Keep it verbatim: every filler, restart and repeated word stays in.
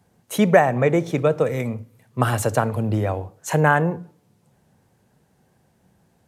ที่แบรนด์ไม่ได้คิดว่าตัวเองมหัศจรรย์คนเดียวฉะนั้น